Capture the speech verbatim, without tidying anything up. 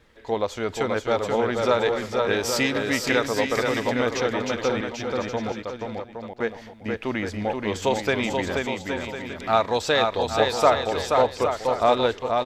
con l'associazione per valorizzare eh, Silvi, creata da operatori commerciali e cittadini, cittadini promotori di turismo sostenibile. A Roseto, Borsacchio, stop al